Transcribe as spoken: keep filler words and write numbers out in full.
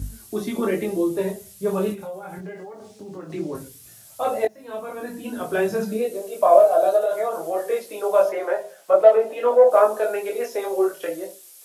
उसी को रेटिंग बोलते हैं। ये वही लिखा हुआ है hundred volt to twenty volt. अब ऐसे यहाँ पर मैंने तीन अप्लायंसेस लिए जिनकी पावर अलग अलग है और वोल्टेज तीनों का सेम है, मतलब इन तीनों को काम करने के लिए सेम वोल्ट चाहिए।